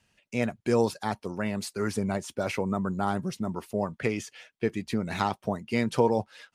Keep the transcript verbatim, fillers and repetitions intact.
and Bills at the Rams Thursday night special, number nine versus number four in pace, fifty-two and a half point game total.